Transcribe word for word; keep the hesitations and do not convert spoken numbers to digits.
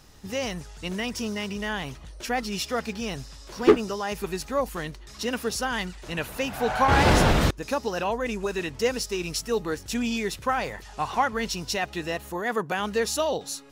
Then, in nineteen ninety-nine, tragedy struck again, claiming the life of his girlfriend, Jennifer Syme, in a fateful car accident. The couple had already weathered a devastating stillbirth two years prior, a heart-wrenching chapter that forever bound their souls.